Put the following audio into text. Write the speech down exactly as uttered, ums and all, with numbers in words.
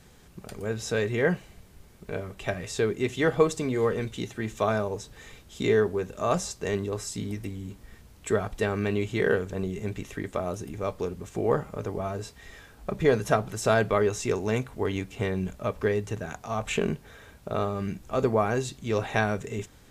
my website here. Okay, so if you're hosting your M P three files here with us, then you'll see the drop down menu here of any M P three files that you've uploaded before. Otherwise, up here at the top of the sidebar, you'll see a link where you can upgrade to that option. Um, otherwise, you'll have a